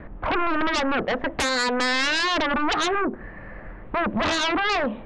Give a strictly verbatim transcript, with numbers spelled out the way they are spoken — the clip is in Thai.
คุณมันหยุดราชการนะเรารู้ยังหยุดยาวด้วย